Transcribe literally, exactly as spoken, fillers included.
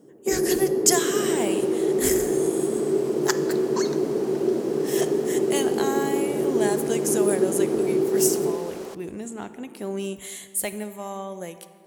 You're gonna die. And I laughed like so hard. I was like, okay, first of all, like gluten is not gonna kill me. Second of all, like